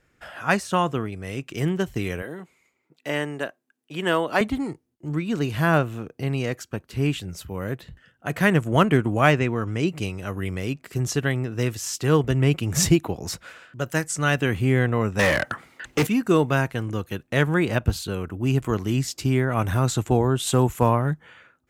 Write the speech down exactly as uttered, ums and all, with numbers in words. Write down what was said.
I saw the remake in the theater, and, you know, I didn't really have any expectations for it. I kind of wondered why they were making a remake, considering they've still been making sequels. But that's neither here nor there. If you go back and look at every episode we have released here on House of Horrors so far,